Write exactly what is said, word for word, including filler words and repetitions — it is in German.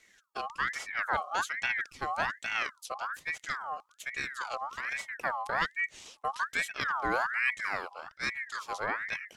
Im gegensatz zu David Coverdale zur Anfechtung, zu dem sie europäischen Kombatten und bis in Roma Tauro in die Verwendung.